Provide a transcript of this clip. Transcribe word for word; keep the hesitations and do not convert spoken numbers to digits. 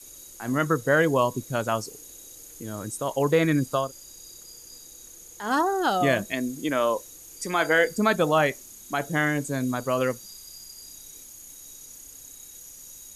I remember very well because I was, you know, installed, ordained and installed. Oh. Yeah, and you know, to my very, to my delight, my parents and my brother